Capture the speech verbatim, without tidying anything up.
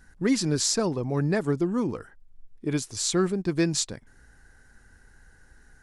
Reason is seldom or never the ruler. It is the servant of instinct.